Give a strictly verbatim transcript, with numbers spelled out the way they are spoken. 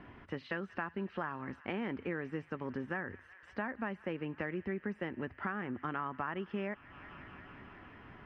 To show-stopping flowers and irresistible desserts, start by saving thirty-three percent with Prime on all body care